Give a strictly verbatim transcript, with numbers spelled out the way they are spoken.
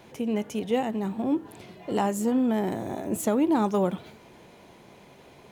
النتيجة أنه لازم نسوي ناظور.